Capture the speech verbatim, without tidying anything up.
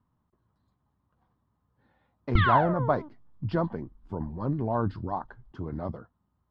A guy on a bike jumping from one large rock to another.